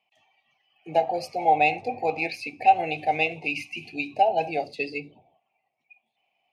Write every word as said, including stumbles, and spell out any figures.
Da questo momento può dirsi canonicamente istituita la diocesi.